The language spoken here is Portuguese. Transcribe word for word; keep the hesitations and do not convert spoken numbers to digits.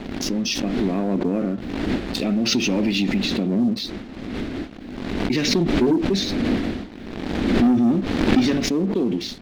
são de fato Uau agora, a nossos jovens de vinte anos, já são poucos, uhum, e já não foram todos.